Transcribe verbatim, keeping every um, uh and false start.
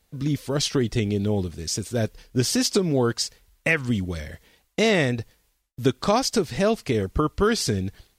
frustrating in all of this is that the system works everywhere, and the cost of healthcare per person